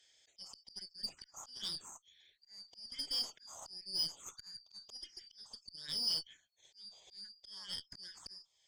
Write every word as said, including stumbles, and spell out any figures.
Todas as pessoas, todas as nossas lives, são feita com essa